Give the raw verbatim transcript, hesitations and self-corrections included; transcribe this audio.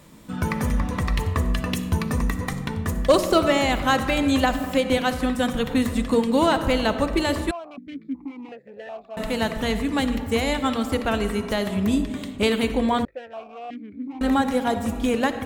Au sommaire, à Beni, la Fédération des entreprises du Congo appelle la population après la trêve humanitaire annoncée par les États-Unis. Elle recommande d'éradiquer la